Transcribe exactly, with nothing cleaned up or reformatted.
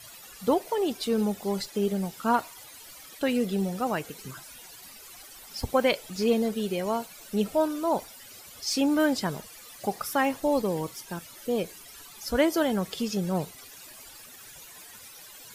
どこに注目をしているのかという疑問が湧いてきます。そこで ジーエヌビー では日本の新聞社の国際報道を使ってそれぞれの記事の